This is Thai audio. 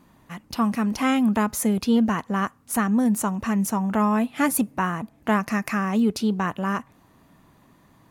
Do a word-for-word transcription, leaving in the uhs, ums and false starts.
ทองคำแท่งรับซื้อที่บาทละ สามหมื่นสองพันสองร้อยห้าสิบ บาทราคาขายอยู่ที่บาทละ